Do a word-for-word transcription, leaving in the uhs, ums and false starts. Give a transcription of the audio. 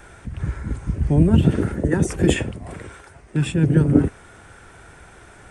Onlar yaz kış yaşayabiliyorlar.